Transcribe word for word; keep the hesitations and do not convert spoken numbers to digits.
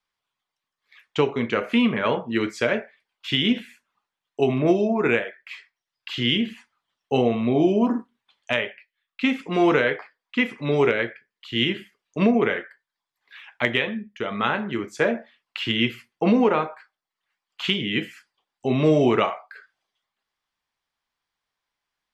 Talking to a female, you would say Kif umurek. Kif umurek. Kif umurek. Kif umurek. Kif umurek. Again, to a man, you would say Kif umurak. Kif umurak.